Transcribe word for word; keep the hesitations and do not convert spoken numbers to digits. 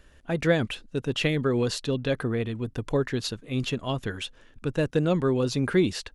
I dreamt that the chamber was still decorated with the portraits of ancient authors, but that the number was increased.